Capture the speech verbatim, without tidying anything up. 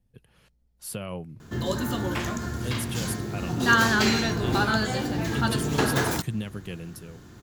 So 어디서 모를까? It's just I don't know. 난 아무래도 말하는 데서 I could never get into.